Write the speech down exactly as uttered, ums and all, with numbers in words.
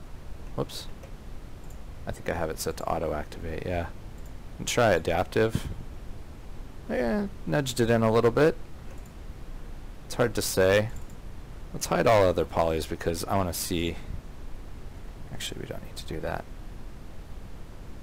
Whoops. I think I have it set to auto-activate, yeah. And try adaptive. Yeah, nudged it in a little bit. It's hard to say. Let's hide all other polys because I want to see... Actually, we don't need to do that.